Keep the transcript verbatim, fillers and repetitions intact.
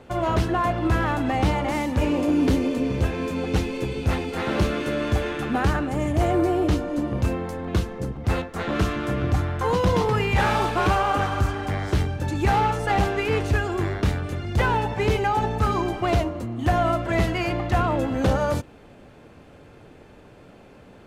Like my man and me, my man and me. Ooh, your heart, to yourself be true. Don't be no fool when love really don't love.